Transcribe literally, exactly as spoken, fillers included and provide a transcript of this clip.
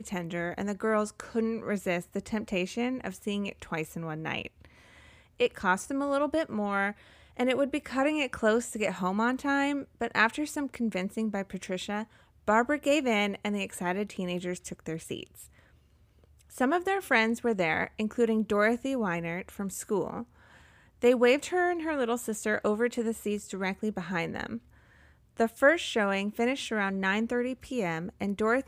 tender, and the girls couldn't resist the temptation of seeing it twice in one night. It cost them a little bit more, and it would be cutting it close to get home on time, but after some convincing by Patricia, Barbara gave in and the excited teenagers took their seats. Some of their friends were there, including Dorothy Weinert from school. They waved her and her little sister over to the seats directly behind them. The first showing finished around nine thirty p.m., and Dorothy